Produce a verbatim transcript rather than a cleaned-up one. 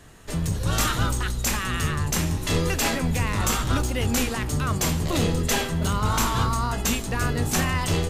Look at them guys looking at me like I'm a fool. Nah, deep down inside